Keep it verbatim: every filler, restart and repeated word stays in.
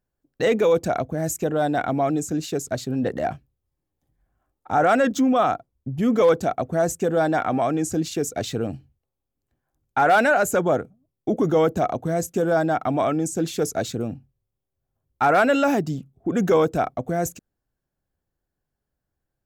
ɗaya ga wata akwai hasken rana a ma'aunin Celsius ashirin da ɗaya. A ranar Juma'a biyu ga wata akwai hasken rana a ma'aunin Celsius ashirin. A ranar Asabar uku ga wata akwai hasken rana a ma'aunin Celsius ashirin. A ranar Lahadi huɗu ga wata akwai hasken